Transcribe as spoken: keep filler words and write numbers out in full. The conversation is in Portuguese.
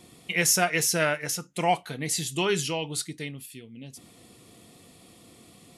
essa, essa, essa troca nesses dois jogos que tem no filme, né?